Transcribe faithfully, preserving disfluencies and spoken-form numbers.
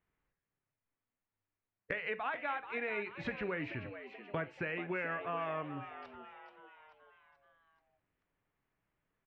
If I got in a situation, let's say, where um,